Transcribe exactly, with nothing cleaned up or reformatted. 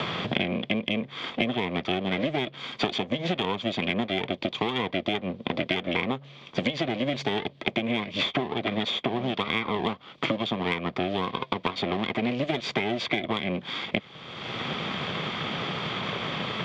en, en, en, en Real Madrid, men alligevel, så, så viser det også, hvis han lander der, det, det tror jeg, at det er der, den, at det er der, den lander, så viser det alligevel stadig, at, at den her historie, den her storhed, der er over klubber som Real Madrid og, og Barcelona, at den alligevel stadig skaber en, en